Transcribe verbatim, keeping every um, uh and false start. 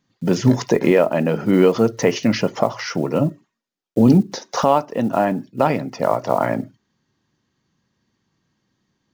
besuchte er eine höhere technische Fachschule und trat in ein Laientheater ein.